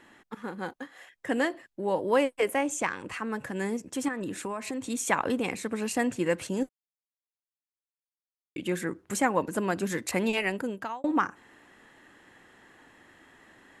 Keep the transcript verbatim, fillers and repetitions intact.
可能我我也在想，他们可能就像你说，身体小一点，是不是身体的平就是不像我们这么就是成年人更高嘛？